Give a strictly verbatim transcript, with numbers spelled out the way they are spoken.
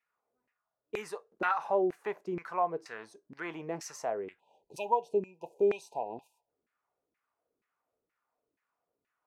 Is that whole fifteen kilometres really necessary? Because I watched the, the first half,